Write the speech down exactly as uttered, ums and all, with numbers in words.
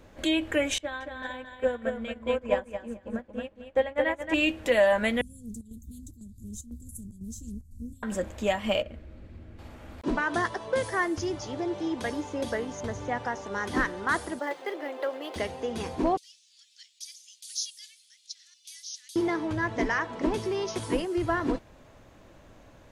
K. Krishan Naik, Maneko, रियासती हुकूमत ने Telangana state mineral development corporation का सदस्य नामजद किया है। बाबा अकबर खान जी जीवन की बड़ी से बड़ी समस्या का समाधान मात्र बहत्तर घंटों में करते हैं। वो न होना, तलाक, गृह क्लेश, प्रेम विवाह